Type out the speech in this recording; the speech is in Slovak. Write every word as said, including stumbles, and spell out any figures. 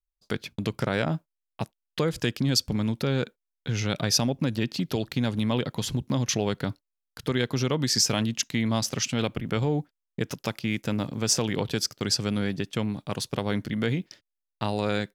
späť do kraja. A to je v tej knihe spomenuté, že aj samotné deti Tolkiena vnímali ako smutného človeka, ktorý akože robí si srandičky, má strašne veľa príbehov. Je to taký ten veselý otec, ktorý sa venuje deťom a rozpráva im príbehy. Ale